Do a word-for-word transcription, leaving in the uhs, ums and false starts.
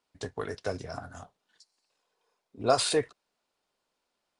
quella italiana. La seconda